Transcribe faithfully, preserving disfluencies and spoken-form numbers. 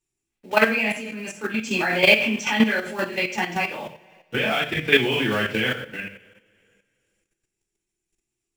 what are we going to see from this Purdue team? Are they a contender for the Big Ten title? Yeah, I think they will be right there.